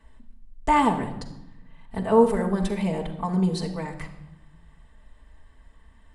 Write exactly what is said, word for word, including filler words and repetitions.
Barrett! And over went her head on the music rack.